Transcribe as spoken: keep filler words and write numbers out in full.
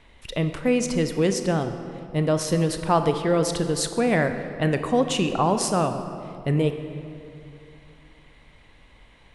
and praised his wisdom. And Alcinous called the heroes to the square, and the Colchi also, and they